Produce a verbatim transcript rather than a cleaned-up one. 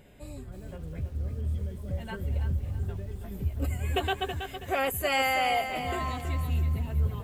And that's again. No, that's again. Press it.